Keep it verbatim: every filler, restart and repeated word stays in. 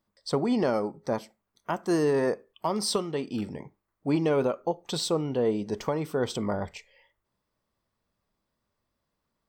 So we know that at the on Sunday evening, we know that up to Sunday, the twenty-first of March,